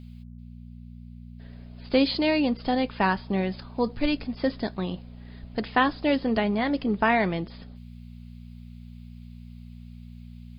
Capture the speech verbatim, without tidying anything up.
Stationary and static fasteners hold pretty consistently, but fasteners in dynamic environments